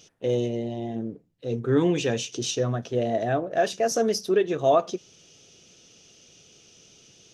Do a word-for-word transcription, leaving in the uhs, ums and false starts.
é, é grunge, acho que chama, que é, é, acho que é essa mistura de rock